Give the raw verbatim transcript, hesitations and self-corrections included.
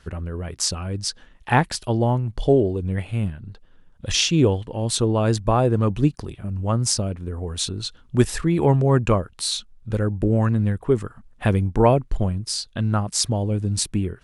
on their right sides, axed a long pole in their hand. A shield also lies by them obliquely on one side of their horses, with three or more darts that are borne in their quiver, having broad points and not smaller than spears.